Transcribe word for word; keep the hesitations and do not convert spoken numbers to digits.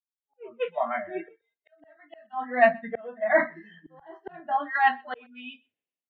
Why? You'll never get Belgorod to go there. The last time Belgorod played me,